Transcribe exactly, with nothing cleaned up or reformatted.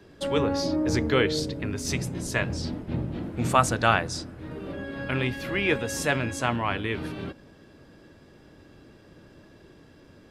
Willis is a ghost in The Sixth Sense. Mufasa dies. Only three of the seven samurai live.